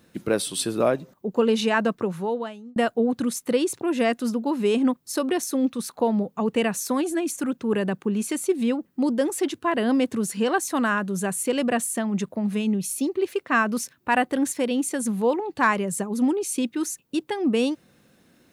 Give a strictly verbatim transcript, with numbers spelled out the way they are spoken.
e presta sociedade. O colegiado aprovou ainda outros três projetos do governo sobre assuntos como alterações na estrutura da Polícia Civil, mudança de parâmetros relacionados à celebração de convênios simplificados para transferências voluntárias aos municípios e também